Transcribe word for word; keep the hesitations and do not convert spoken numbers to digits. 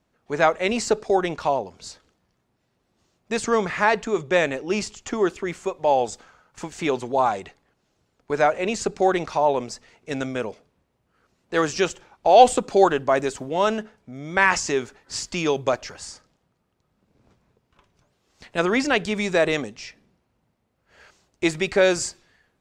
without any supporting columns. This room had to have been at least two or three footballs, foot fields wide, without any supporting columns in the middle. There was just all supported by this one massive steel buttress. Now, the reason I give you that image is because